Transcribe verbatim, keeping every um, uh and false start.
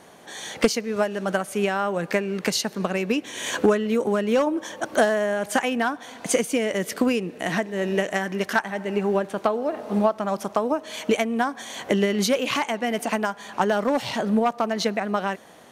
كالشبيبة المدرسية والكشاف المغربي. واليوم سعينا تكوين هذا اللقاء هذا اللي هو التطوع المواطنة والتطوع، لأن الجائحة أبانت على روح المواطنة الجميع المغاربة.